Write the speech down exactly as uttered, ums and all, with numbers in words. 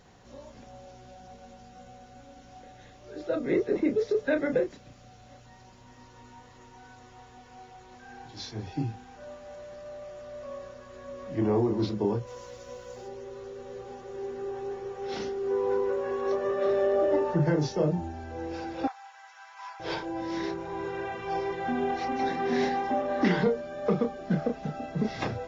For some reason, he was so peppermint. You said he. You know it was a boy? You had a son?